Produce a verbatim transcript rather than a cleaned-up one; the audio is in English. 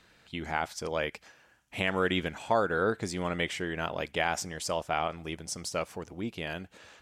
You have to like hammer it even harder because you want to make sure you're not like gassing yourself out and leaving some stuff for the weekend.